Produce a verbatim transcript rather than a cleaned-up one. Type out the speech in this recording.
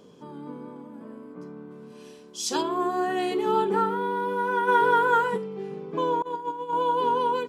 Shine your light on